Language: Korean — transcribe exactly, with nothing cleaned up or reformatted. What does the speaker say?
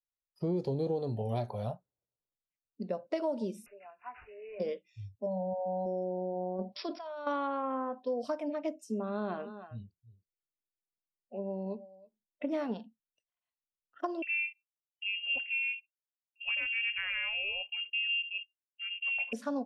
그 돈으로는 뭘 할 거야? 몇백억이 있으면 사실 어, 투자도 하긴 하겠지만 음, 음. 어, 그냥 한 산업